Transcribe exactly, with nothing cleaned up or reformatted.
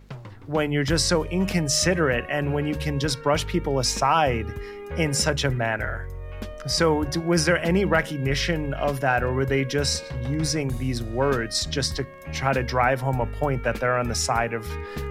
when you're just so inconsiderate and when you can just brush people aside in such a manner. So was there any recognition of that, or were they just using these words just to try to drive home a point that they're on the side of